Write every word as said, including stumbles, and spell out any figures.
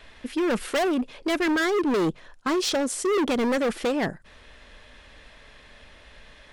If you're afraid, never mind me. I shall soon get another fare."